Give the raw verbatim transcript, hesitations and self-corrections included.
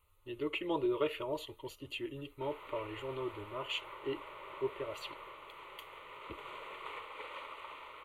Les documents de référence sont constitués uniquement par les journaux de marche et opérations.